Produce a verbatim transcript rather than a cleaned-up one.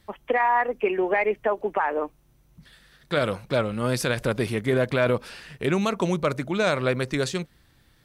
mostrar que el lugar está ocupado. Claro, claro, no esa es la estrategia, queda claro. En un marco muy particular, la investigación